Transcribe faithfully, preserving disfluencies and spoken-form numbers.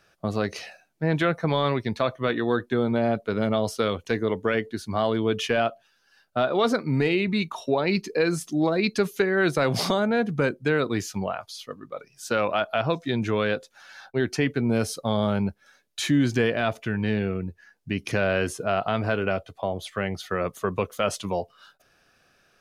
I was like, man, do you want to come on? We can talk about your work doing that, but then also take a little break, do some Hollywood chat. Uh, it wasn't maybe quite as light a fare as I wanted, but there are at least some laughs for everybody. So I, I hope you enjoy it. We were taping this on Tuesday afternoon because uh, I'm headed out to Palm Springs for a, for a book festival.